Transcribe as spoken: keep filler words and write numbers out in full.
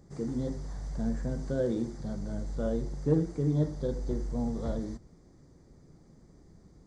Cabinet Tashatai Tanasai, quel cabinet t'effondrai.